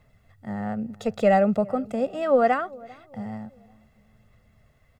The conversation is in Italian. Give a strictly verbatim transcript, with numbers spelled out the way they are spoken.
eh, chiacchierare un po' con te. E ora eh,